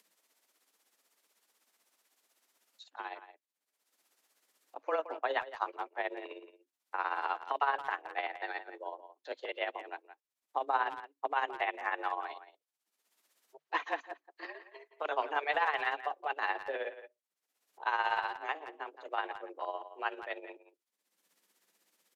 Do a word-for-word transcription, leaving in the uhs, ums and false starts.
ใช่พูดแล้วผมก็อยากทำนะแฟนหนึ่งอ่าพ่อบ้านต่างแดนได้ไหมคุณโบช่วยเคลียร์เดียวผมนะพ่อบ้านพ่อบ้านแดนฮานอยแต่ผมทำไม่ได้นะเพราะปัญหาคืออ่างานการทำปัจจุบันนะคุณโบมันเป็น